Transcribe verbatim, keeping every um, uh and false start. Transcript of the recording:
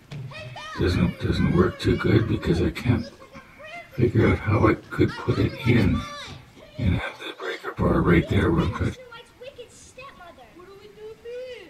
doesn't doesn't work too good because I can't figure out how I could put it in and have the breaker bar right there where I'm cut.